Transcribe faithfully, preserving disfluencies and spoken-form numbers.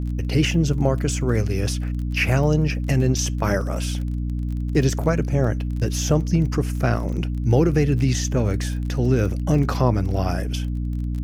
Meditations of Marcus Aurelius challenge and inspire us. It is quite apparent that something profound motivated these Stoics to live uncommon lives.